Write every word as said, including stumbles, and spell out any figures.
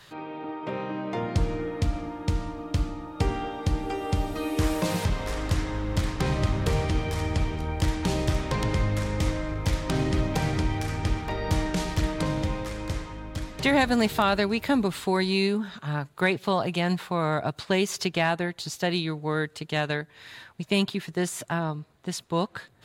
Dear Heavenly Father, we come before you, uh, grateful again for a place to gather, to study your word together. We thank you for this um, this book